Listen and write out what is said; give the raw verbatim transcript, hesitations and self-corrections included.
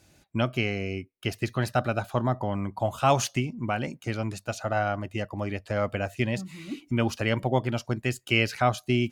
¿no? Que, que estéis con esta plataforma con, con Hausti, ¿vale? Que es donde estás ahora metida como directora de operaciones. Uh-huh. Y me gustaría un poco que nos cuentes qué es Hausti,